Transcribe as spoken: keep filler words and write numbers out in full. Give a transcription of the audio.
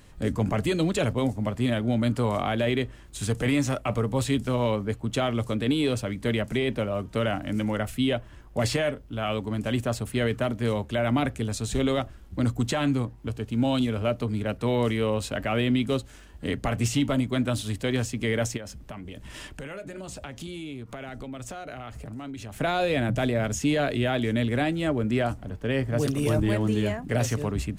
eh, compartiendo, muchas las podemos compartir en algún momento al aire, sus experiencias a propósito de escuchar los contenidos, a Victoria Prieto, la doctora en demografía, o ayer la documentalista Sofía Betarte o Clara Márquez, la socióloga, bueno, escuchando los testimonios, los datos migratorios, académicos, eh, participan y cuentan sus historias, así que gracias también. Pero ahora tenemos aquí para conversar a Germán Villafrade, a Natalia García y a Leonel Graña. Buen día a los tres, gracias. Buen día, por, buen día, buen día. Gracias, gracias por visitar.